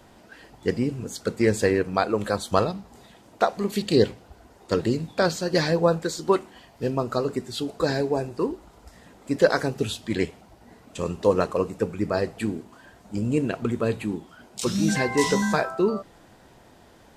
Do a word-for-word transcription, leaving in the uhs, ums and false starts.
Jadi seperti yang saya maklumkan semalam, tak perlu fikir. Terlintas saja haiwan tersebut. Memang kalau kita suka haiwan tu, kita akan terus pilih. Contohlah kalau kita beli baju, ingin nak beli baju, pergi saja tempat tu,